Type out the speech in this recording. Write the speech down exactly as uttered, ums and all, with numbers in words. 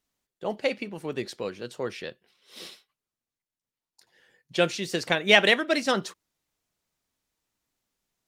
Don't pay people for the exposure. That's horseshit. Jump Shoot says kind of, yeah, but everybody's on Twitter.